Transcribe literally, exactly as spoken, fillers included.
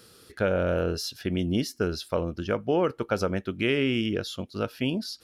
feministas falando de aborto, casamento gay, assuntos afins.